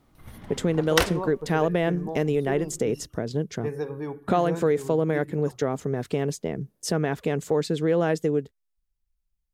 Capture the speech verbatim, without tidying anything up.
between the militant group Taliban and the United States, President Trump, calling for a full American withdrawal from Afghanistan. Some Afghan forces realized they would